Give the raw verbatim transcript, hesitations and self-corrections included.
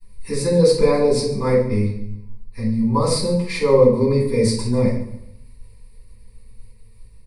isn't as bad as it might be, and you mustn't show a gloomy face tonight.